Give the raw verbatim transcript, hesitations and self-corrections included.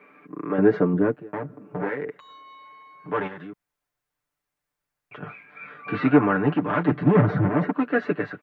मैंने समझा कि आप गए। बड़ी अजीब, किसी के मरने की बात इतनी आसानी से कोई कैसे कह सकता।